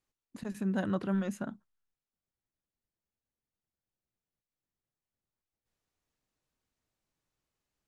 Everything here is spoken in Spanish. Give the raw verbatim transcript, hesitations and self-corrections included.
Se sienta en otra mesa.